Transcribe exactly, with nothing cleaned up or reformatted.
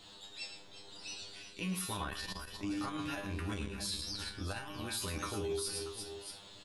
In flight, the unpatterned wings, loud whistling calls.